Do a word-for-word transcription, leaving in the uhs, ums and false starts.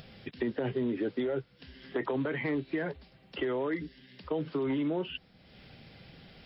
distintas iniciativas de convergencia que hoy confluimos